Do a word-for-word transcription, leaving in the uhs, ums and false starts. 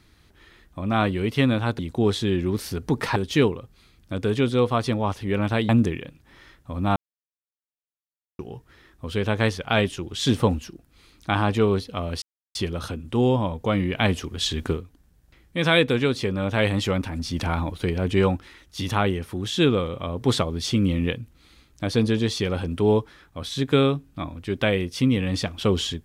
哦，那有一天呢，他已过是如此不堪得救了。那得救之后发现，哇，原来他安的人。哦，那哦，所以他开始爱主、侍奉主。那他就呃写了很多哦关于爱主的诗歌。因为他在得救前呢，他也很喜欢弹吉他，哦，所以他就用吉他也服侍了呃不少的青年人。那甚至就写了很多哦诗歌哦，就带青年人享受诗歌。